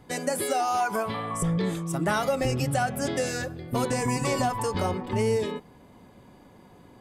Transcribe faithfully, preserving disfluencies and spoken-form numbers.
in the sorrow. Some now gonna make it out today, oh they really love to complain.